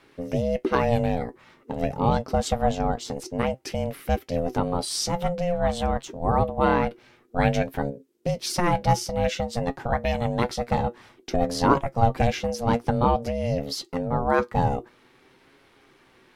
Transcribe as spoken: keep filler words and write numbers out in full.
the pioneer of the all-inclusive resort since nineteen fifty, with almost seventy resorts worldwide, ranging from beachside destinations in the Caribbean and Mexico to exotic locations like the Maldives and Morocco.